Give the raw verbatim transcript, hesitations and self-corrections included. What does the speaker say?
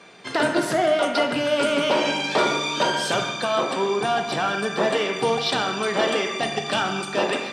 तब से जगे सबका पूरा ध्यान धरे, वो शाम ढले तक काम करे।